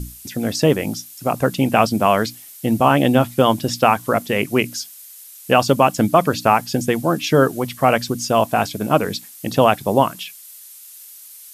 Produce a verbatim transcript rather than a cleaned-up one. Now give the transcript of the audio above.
from their savings, it's about thirteen thousand dollars, in buying enough film to stock for up to eight weeks. They also bought some buffer stock since they weren't sure which products would sell faster than others until after the launch.